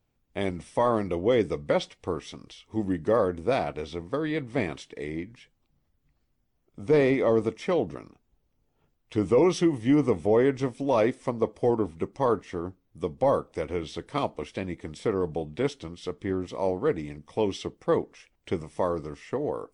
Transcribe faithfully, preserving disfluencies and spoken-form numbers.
and far and away the best persons who regard that as a very advanced age. They are the children. To those who view the voyage of life from the port of departure, the bark that has accomplished any considerable distance appears already in close approach to the farther shore.